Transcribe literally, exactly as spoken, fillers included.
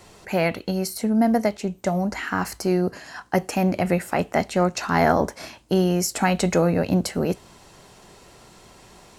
parent is to remember that you don't have to attend every fight that your child is trying to draw you into it.